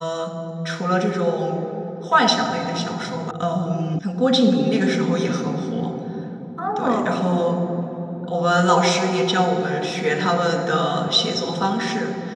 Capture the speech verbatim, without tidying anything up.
呃，除了这种幻想类的小说吧，嗯，像郭敬明那个时候也很火。对，然哦。后我们老师也教我们学他们的写作方式。